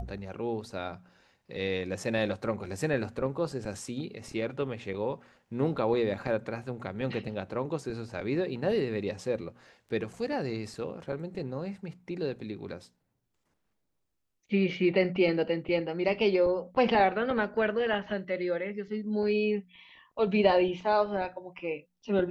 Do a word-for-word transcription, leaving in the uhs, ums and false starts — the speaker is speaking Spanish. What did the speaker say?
montaña rusa, eh, la escena de los troncos. La escena de los troncos es así, es cierto, me llegó. Nunca voy a viajar atrás de un camión que tenga troncos, eso es sabido, y nadie debería hacerlo. Pero fuera de eso, realmente no es mi estilo de películas. Sí, sí, te entiendo, te entiendo. Mira que yo, pues la verdad no me acuerdo de las anteriores, yo soy muy olvidadiza, o sea, como que se me